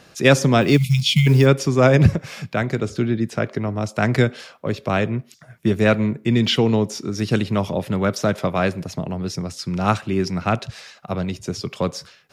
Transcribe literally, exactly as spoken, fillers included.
Das erste Mal ebenfalls schön hier zu sein. Danke, dass du dir die Zeit genommen hast. Danke euch beiden. Wir werden in den Shownotes sicherlich noch auf eine Website verweisen, dass man auch noch ein bisschen was zum Nachlesen hat. Aber nichtsdestotrotz